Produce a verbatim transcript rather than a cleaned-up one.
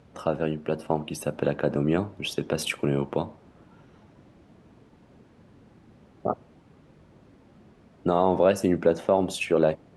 à travers une plateforme qui s'appelle Academia. Je sais pas si tu connais ou pas. Non, en vrai, c'est une plateforme sur laquelle